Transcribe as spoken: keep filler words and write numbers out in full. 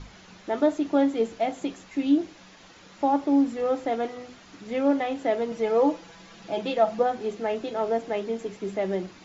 Number sequence is S six three four two zero seven zero nine seven zero and date of birth is nineteen August nineteen sixty-seven.